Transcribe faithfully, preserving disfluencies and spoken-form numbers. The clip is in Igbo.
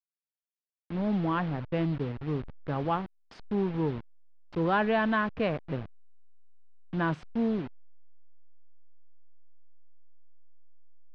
n'Ụmụahịa Bendel Road gawa School Road, tụgharịa n'aka ekpe na School